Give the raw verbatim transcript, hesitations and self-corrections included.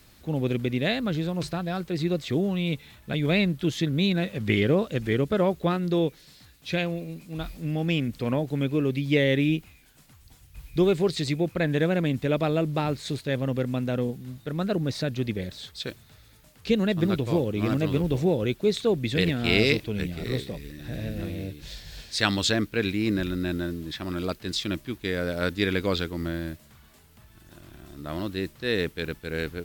Qualcuno potrebbe dire, eh, ma ci sono state altre situazioni, la Juventus, il Milan, è vero, è vero, però quando c'è un, una, un momento, no, come quello di ieri, dove forse si può prendere veramente la palla al balzo, Stefano, per mandare, per mandare un messaggio diverso. Sì. Che non è sono venuto fuori, non che non è venuto fuori. fuori, e questo bisogna perché, sottolinearlo. Stop. Eh, siamo sempre lì nel, nel, diciamo, nell'attenzione più che a, a dire le cose come eh, andavano dette per, per, per,